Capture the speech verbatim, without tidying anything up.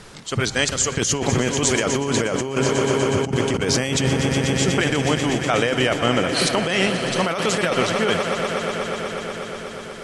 Senhor presidente, na sua pessoa, cumprimento todos os vereadores, vereadoras, o público aqui presente. Me surpreendeu muito o Caleb e a Pâmela. Vocês estão bem, hein? Estão melhor que os vereadores aqui, velho.